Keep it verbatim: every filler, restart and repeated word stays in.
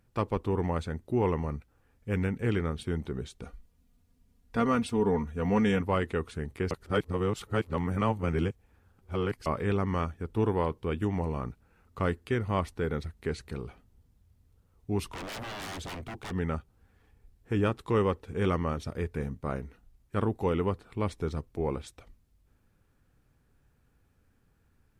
tapaturmaisen kuoleman ennen Elinan syntymistä. Tämän surun ja monien vaikeuksien keskellä hän saa elämää ja turvautua Jumalaan kaikkien haasteidensa keskellä. Uskonsa tukemina he jatkoivat elämäänsä eteenpäin ja rukoilivat lastensa puolesta.